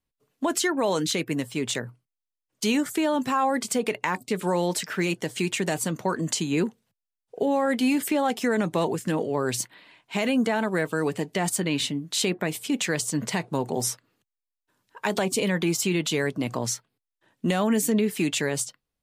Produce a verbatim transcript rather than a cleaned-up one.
What's your role in shaping the future? Do you feel empowered to take an active role to create the future that's important to you? Or do you feel like you're in a boat with no oars, heading down a river with a destination shaped by futurists and tech moguls? I'd like to introduce you to Jared Nichols. Known as the New Futurist,